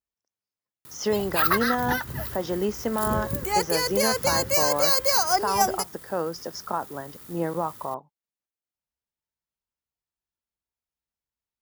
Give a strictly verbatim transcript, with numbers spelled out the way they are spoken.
Syringammina fragilissima is a xenophyophore found off the coast of Scotland near Rockall.